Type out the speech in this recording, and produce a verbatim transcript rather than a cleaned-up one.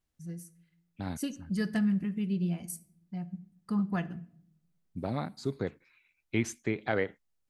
Entonces, Claro. sí, yo también preferiría eso. O sea, concuerdo. Va, va, súper. Este, a ver.